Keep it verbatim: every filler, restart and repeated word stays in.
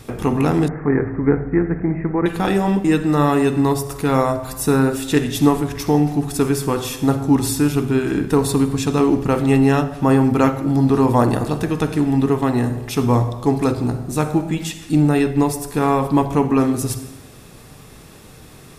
Problemy, swoje sugestie, z jakimi się borykają. Jedna jednostka chce wcielić nowych członków, chce wysłać na kursy, żeby te osoby posiadały uprawnienia, mają brak umundurowania. Dlatego takie umundurowanie trzeba kompletne zakupić. Inna jednostka ma problem ze